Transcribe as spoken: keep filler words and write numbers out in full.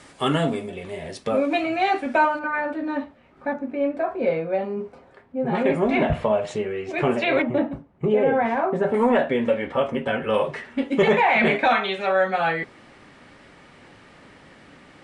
I know we're millionaires, but... We're millionaires, we're balling around in a crappy B M W and, you know... Nothing wrong with that five Series. We're doing yeah. around. There's nothing wrong with that B M W apart from it don't lock. Yeah, we can't use the remote.